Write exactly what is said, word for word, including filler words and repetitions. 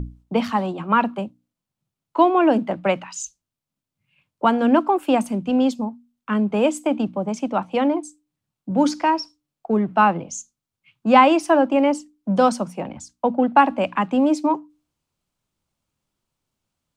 deja de llamarte, ¿cómo lo interpretas? Cuando no confías en ti mismo, ante este tipo de situaciones, buscas culpables. Y ahí solo tienes dos opciones, o culparte a ti mismo